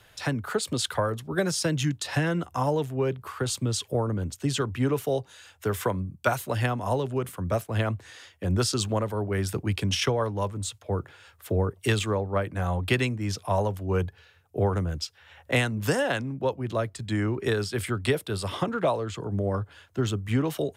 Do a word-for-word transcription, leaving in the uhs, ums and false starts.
ten Christmas cards, we're going to send you ten olive wood Christmas ornaments. These are beautiful. They're from Bethlehem, olive wood from Bethlehem. And this is one of our ways that we can show our love and support for Israel right now, getting these olive wood ornaments. And then what we'd like to do is, if your gift is one hundred dollars or more, there's a beautiful